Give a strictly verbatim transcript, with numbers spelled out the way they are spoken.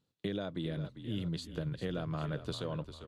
elävien ihmisten elämään, että se on